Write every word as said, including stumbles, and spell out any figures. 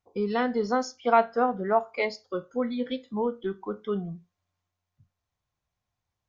est l'un des inspirateurs de l'Orchestre Polyrythmo de Cotonou.